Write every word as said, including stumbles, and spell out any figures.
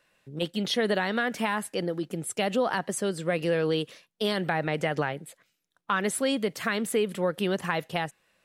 making sure that I'm on task and that we can schedule episodes regularly and by my deadlines. Honestly, the time saved working with Hivecast